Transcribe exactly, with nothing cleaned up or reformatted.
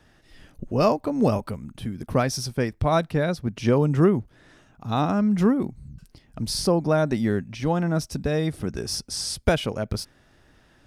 Welcome, welcome to the Crisis of Faith podcast with Joe and Drew. I'm Drew. I'm so glad that you're joining us today for this special episode.